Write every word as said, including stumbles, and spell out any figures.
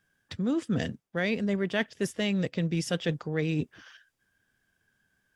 movement, right? And they reject this thing that can be such a great